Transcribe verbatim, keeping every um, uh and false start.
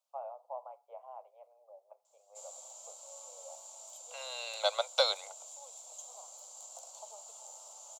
พอพอมาเกียร์ห้าอะไรเงี้ยมันเหมือนมันจริงเลยแบบฝึกเลยอืมเหมือนมันตื่น